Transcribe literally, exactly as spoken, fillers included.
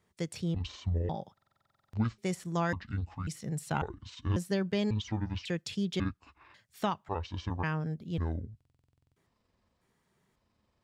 the team small. With this large increase in size, has there been sort of a strategic thought process around, you know,